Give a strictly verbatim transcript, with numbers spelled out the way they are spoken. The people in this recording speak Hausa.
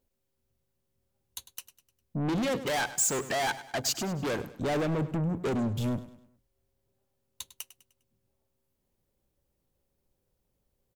miliyan ɗaya sau ɗaya a cikin biyar ya zama dubu ɗari biyu.